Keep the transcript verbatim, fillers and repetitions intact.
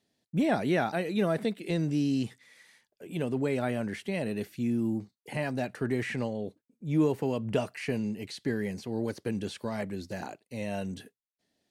Yeah, yeah. I, you know, I think in the, you know, the way I understand it, if you have that traditional U F O abduction experience, or what's been described as that, and